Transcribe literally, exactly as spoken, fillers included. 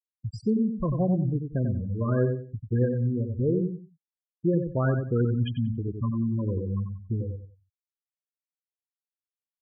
Still for home this time, while there near day, he acquired permission to become a lawyer.